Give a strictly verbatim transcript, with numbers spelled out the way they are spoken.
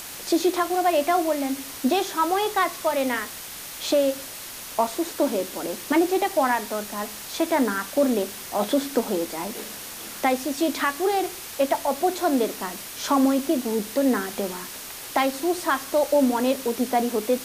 শ্রী শ্রী ঠাকুর আবার এটাও বললেন যে সময়ে কাজ করে না সে অসুস্থ হয়ে পড়ে, মানে যেটা করার দরকার সেটা না করলে অসুস্থ হয়ে যায়। তাই শ্রী শ্রী ঠাকুরের এটা অপছন্দের কাজ, সময়কে গুরুত্ব না দেওয়া। তাই সুস্বাস্থ্য ও মনের অধিকারী হতে